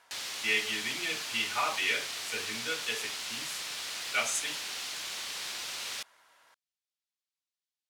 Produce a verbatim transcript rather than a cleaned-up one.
Der geringe pH-Wert verhindert effektiv, dass sich